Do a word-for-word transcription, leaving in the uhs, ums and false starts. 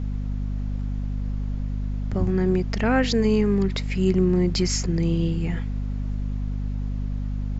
полнометражные мультфильмы диснея